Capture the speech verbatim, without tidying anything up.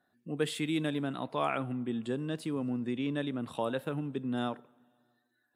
مبشرين لمن أطاعهم بالجنة ومنذرين لمن خالفهم بالنار.